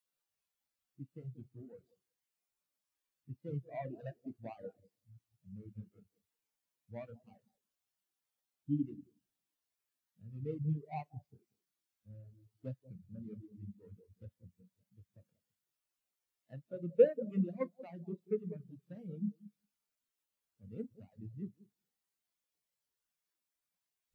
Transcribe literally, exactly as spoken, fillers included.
He changes doors. He changed all the electric wires and made them water pipes, heating, and they made new offices and restaurants. Many of you enjoy those restaurants. And so the building in the outside looks pretty much the same, but the inside is new.